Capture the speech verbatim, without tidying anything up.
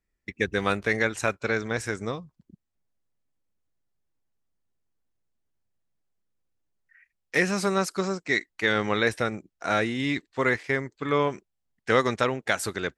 Y que te mantenga el S A T tres meses, ¿no? Esas son las cosas que, que me molestan. Ahí, por ejemplo, te voy a contar un caso que le